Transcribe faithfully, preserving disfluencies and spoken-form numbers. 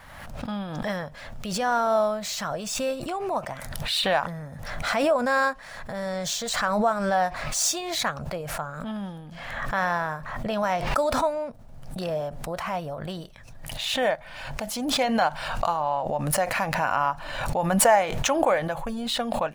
嗯嗯，比较少一些幽默感。是啊，嗯，还有呢，嗯，时常忘了欣赏对方。嗯啊，另外沟通也不太有力。是，那今天呢，呃，我们再看看啊，我们在中国人的婚姻生活